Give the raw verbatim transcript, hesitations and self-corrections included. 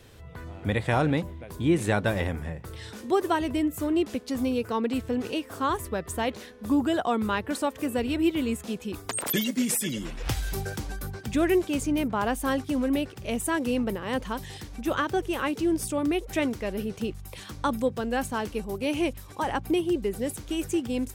मेरे ख्याल में ये ज्यादा अहम है। बुध वाले दिन सोनी पिक्चर्स ने ये कॉमेडी फिल्म एक खास वेबसाइट गूगल और माइक्रोसॉफ्ट के जरिए भी रिलीज की थी। बीबीसी। जॉर्डन केसी ने बारह साल की उम्र में एक ऐसा गेम बनाया था जो एप्पल की आईट्यून्स स्टोर में ट्रेंड कर रही थी। अब वो पंद्रह साल के हो गए हैं और अपने ही बिजनेस केसी गेम्स